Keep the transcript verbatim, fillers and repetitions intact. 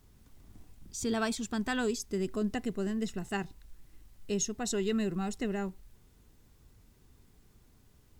Se lavais os pantalois, te de conta que poden desplazar. Eso pasoulle meu irmão este brao.